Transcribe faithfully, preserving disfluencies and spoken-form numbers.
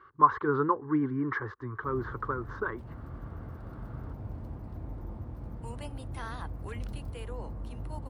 Musculars are not really interested in clothes for clothes' sake. 오백 미터 앞 올림픽대로 김포